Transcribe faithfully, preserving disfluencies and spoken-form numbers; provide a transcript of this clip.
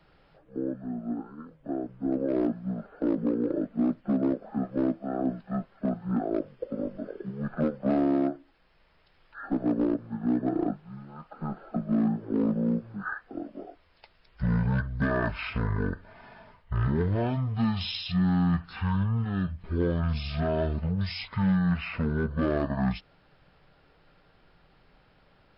مهندس کین پانزده روز که شما بررسی